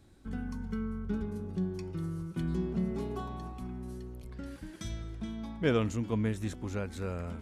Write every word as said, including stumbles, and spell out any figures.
Bé, doncs un cop més disposats a